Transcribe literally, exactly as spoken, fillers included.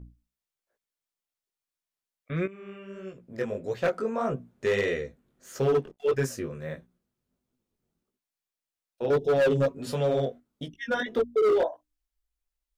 うーん、でもごひゃくまんって相当ですよね。相当ありま、その、いけないところは、